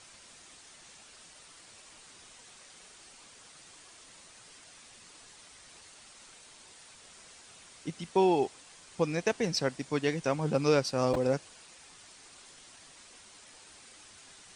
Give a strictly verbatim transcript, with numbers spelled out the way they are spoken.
Y tipo, ponete a pensar, tipo, ya que estamos hablando de asado, ¿verdad?